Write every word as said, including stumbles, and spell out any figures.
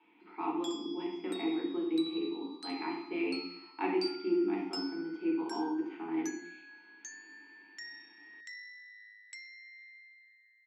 problem whatsoever flipping tables. Like I say, I've excused myself from the table all the time.